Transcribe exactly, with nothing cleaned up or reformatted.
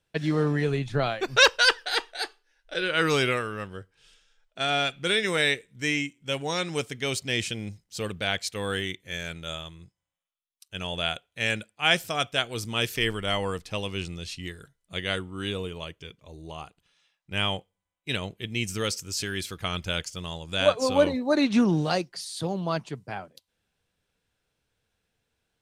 You were really trying. I, I really don't remember. Uh, but anyway, the the one with the Ghost Nation sort of backstory and um and all that, and I thought that was my favorite hour of television this year. Like, I really liked it a lot. Now, you know, it needs the rest of the series for context and all of that. What, so, what, did, what did you like so much about it?